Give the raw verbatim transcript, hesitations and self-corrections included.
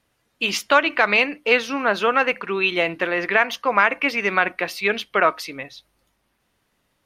Històricament és una zona de cruïlla entre les grans comarques i demarcacions pròximes.